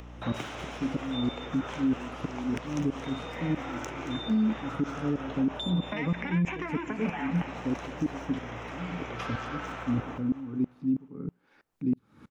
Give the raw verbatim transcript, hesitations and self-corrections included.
L'équilibre